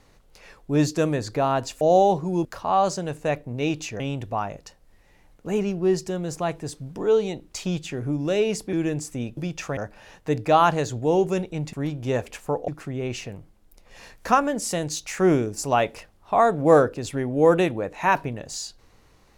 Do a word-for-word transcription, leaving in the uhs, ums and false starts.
Wisdom is God's all who will cause and affect nature trained by it. Lady Wisdom is like this brilliant teacher who lays students the betrayer that God has woven into free gift for all creation. Common sense truths like hard work is rewarded with happiness,